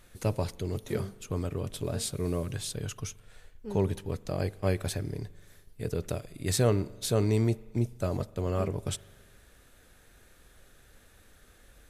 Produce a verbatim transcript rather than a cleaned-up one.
tapahtunut jo suomenruotsalaisessa runoudessa joskus kolmekymmentä vuotta aikaisemmin. Ja, tota, ja se, on, se on niin mit, mittaamattoman arvokas.